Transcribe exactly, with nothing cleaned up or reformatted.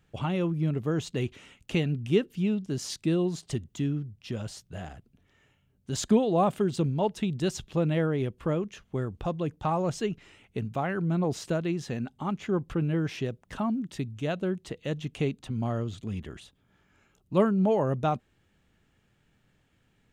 Ohio University can give you the skills to do just that. The school offers a multidisciplinary approach where public policy, environmental studies, and entrepreneurship come together to educate tomorrow's leaders. Learn more about